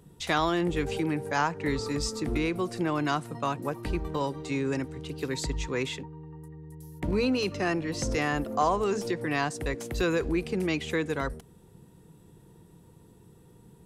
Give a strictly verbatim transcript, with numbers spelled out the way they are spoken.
challenge of human factors is to be able to know enough about what people do in a particular situation. We need to understand all those different aspects so that we can make sure that our